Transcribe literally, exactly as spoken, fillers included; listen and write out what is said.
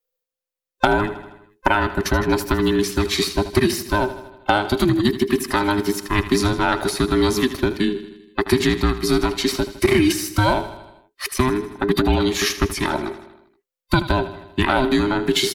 A práve počúvaš nastavenie mysle číslo tristo. A toto nebude typická analytická epizóda, ako si odo mňa zvyknutý. A keďže je to epizóda číslo tristo, chcem, aby to bolo niečo špeciálne. Toto je audio na Bitches